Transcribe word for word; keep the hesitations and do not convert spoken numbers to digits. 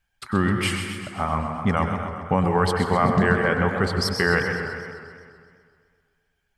Scrooge, um, you know, one of the worst people out there, had no Christmas spirit.